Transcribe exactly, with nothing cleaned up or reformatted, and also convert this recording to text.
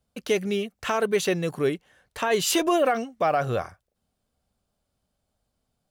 बे केकनि थार बेसेननिख्रुइ थाइसेबो रां बारा होआ!